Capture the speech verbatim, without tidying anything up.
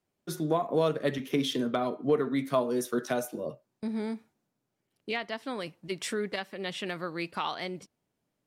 there's a lot, a lot of education about what a recall is for Tesla. Mm-hmm. Yeah, definitely. The true definition of a recall. And